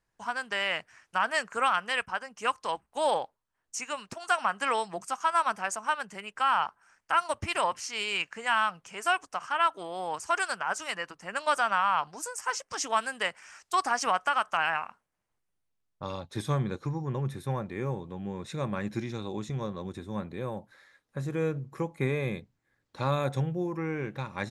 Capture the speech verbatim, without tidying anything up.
하는데 나는 그런 안내를 받은 기억도 없고 지금 통장 만들러 온 목적 하나만 달성하면 되니까 딴 거 필요 없이 그냥 개설부터 하라고 서류는 나중에 내도 되는 거잖아. 무슨 사십 분씩 왔는데 또 다시 왔다 갔다 야. 아, 죄송합니다. 그 부분 너무 죄송한데요. 너무 시간 많이 들이셔서 오신 건 너무 죄송한데요. 사실은 그렇게 다 정보를 다 아시